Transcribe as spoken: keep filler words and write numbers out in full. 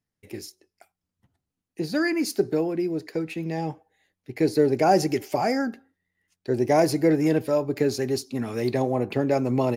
Because is there any stability with coaching now? Because they're the guys that get fired. They're the guys that go to the N F L because they just, you know, they don't want to turn down the money.